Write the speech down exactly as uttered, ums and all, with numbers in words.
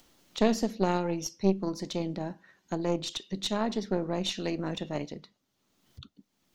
Joseph Lowery's People's Agenda alleged the charges were racially motivated.